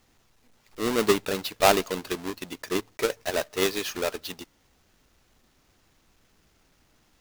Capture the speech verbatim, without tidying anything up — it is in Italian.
Uno dei principali contributi di Kripke è la tesi sulla rigidità